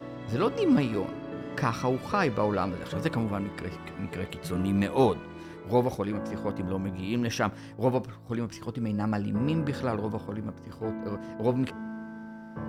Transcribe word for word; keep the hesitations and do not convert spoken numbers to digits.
זה לא דמיון. ככה הוא חי בעולם הזה. עכשיו, זה כמובן מקרה, מקרה קיצוני מאוד. רוב החולים הפסיכוטיים לא מגיעים לשם. רוב החולים הפסיכוטיים אינם אלימים בכלל. רוב החולים הפסיכוטיים... רוב...